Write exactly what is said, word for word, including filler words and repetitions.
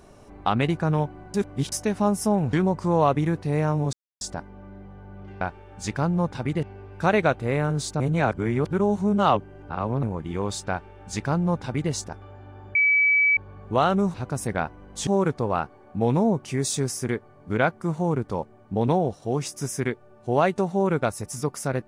アメリカのリヒ・ステファンソン注目を浴びる提案をした。時間の旅で彼が提案したメニューはブイオブローフナー青のを利用した時間の旅でした。ワーム博士がホールとは物を吸収するブラックホールと物を放出するホワイトホールが接続され